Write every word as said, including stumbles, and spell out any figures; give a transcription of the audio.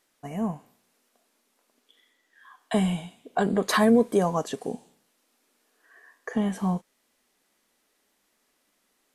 거예요. 네, 아, 너 잘못 띄어가지고. 그래서